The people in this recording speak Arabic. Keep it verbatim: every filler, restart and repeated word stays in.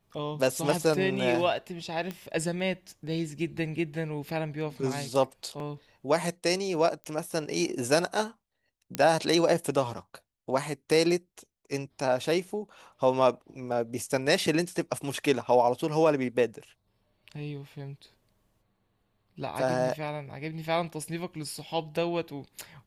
اه بس صاحب تاني مثلا وقت مش عارف ازمات دايس جدا جدا وفعلا بيقف معاك. بالظبط. اه. واحد تاني وقت مثلا ايه زنقة، ده هتلاقيه واقف في ظهرك. واحد تالت انت شايفه هو ما, ما بيستناش اللي انت تبقى في مشكلة، هو على طول هو اللي بيبادر. ايوه فهمت. لا عاجبني فعلا، عاجبني فعلا تصنيفك للصحاب دوت و...